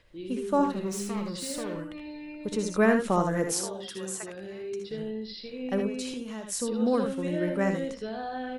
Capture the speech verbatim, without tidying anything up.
He thought of his father's sword, which his grandfather had sold to a second-hand dealer, and which he had so mournfully regretted.